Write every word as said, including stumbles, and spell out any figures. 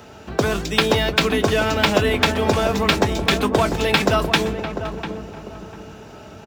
ਫਿਰਦੀਆਂ ਕੁੜੇ ਜਾਨ ਹਰੇਕ ਜੋ ਮੈਂ ਫੜਦੀ ਕਿਤੋਂ ਪੱਟ ਲੈਂਗੀ ਦੱਸ ਤੂੰ